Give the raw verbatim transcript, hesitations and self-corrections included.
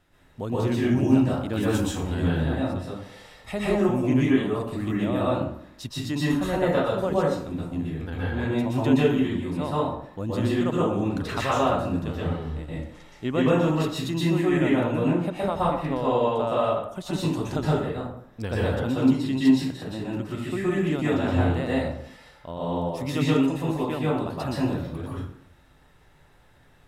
먼지를 모은다 이런 종류예요. 그래서 팬으로 공기를 이렇게 돌리면 집진 판에다가 투과를 시킵니다. 공기를. 그러면 정전기를 이용해서 먼지를 끌어모은 그 자바 같은 거죠. 네. 일반적으로 집진 효율이라는 거는 헤파 필터가 훨씬 더 좋다고 해요. 네. 그러니까 전기 집진식 자체는 그렇게 효율이 뛰어나지 않는데 어, 주기적인 청소 비용도 마찬가지고요.